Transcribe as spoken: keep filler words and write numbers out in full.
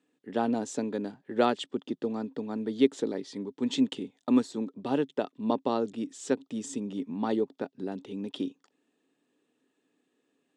ꯔꯥꯅꯥ ꯁꯪꯒꯥꯅ ꯔꯥꯖꯄꯨꯠꯀꯤ ꯇꯣꯉꯥꯟ ꯇꯣꯉꯥꯟꯕ ꯌꯦꯛ ꯁꯂꯥꯏꯁꯤꯡꯕꯨ ꯄꯨꯟꯁꯤꯟꯈꯤ ꯑꯃꯁꯨꯡ ꯚꯥꯔꯠꯇ ꯃꯄꯥꯜꯒꯤ ꯁꯛꯇꯤꯁꯤꯡꯒꯤ ꯃꯥꯌꯣꯛꯇ ꯂꯥꯟꯊꯦꯡꯅꯈꯤ꯫